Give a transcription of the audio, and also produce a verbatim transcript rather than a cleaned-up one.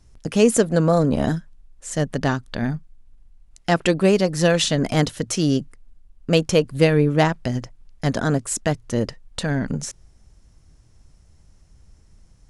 "A case of pneumonia," said the doctor, "after great exertion and fatigue, may take very rapid and unexpected turns."